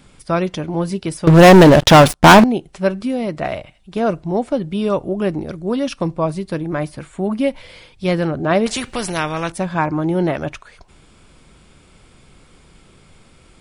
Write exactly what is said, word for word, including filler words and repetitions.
Istoričar muzike svog vremena Charles Parney tvrdio je da je Georg Muffat bio ugledni orguljaš, kompozitor i majstor fuge, jedan od najvećih poznavalaca harmonije u Nemačkoj.